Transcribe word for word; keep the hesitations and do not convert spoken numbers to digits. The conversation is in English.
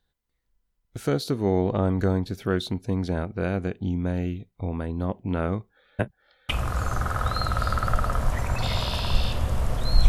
First of all, I'm going to throw some things out there that you may or may not know.